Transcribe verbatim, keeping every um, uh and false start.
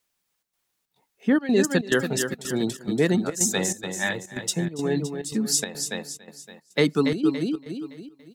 Herein is the difference between committing a sin and continuing to sin. A believer